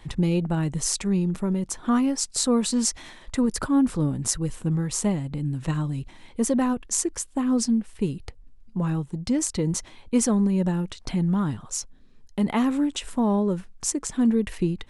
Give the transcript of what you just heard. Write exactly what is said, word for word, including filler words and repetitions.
made by the stream from its highest sources to its confluence with the Merced in the valley is about six thousand feet, while the distance is only about ten miles, an average fall of six hundred feet